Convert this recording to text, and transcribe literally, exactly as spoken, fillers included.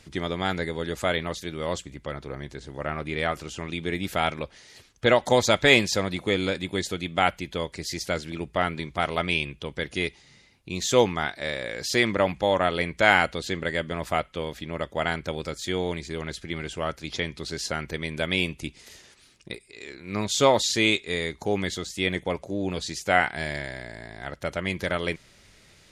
L'ultima domanda che voglio fare ai nostri due ospiti, poi naturalmente se vorranno dire altro sono liberi di farlo, però cosa pensano di, quel, di questo dibattito che si sta sviluppando in Parlamento? Perché insomma eh, sembra un po' rallentato, sembra che abbiano fatto finora quaranta votazioni, si devono esprimere su altri centosessanta emendamenti. Eh, non so se, eh, come sostiene qualcuno, si sta eh, artatamente rallentando.